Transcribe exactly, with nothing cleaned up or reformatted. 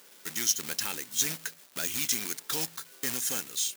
produced a metallic zinc by heating with coke in a furnace.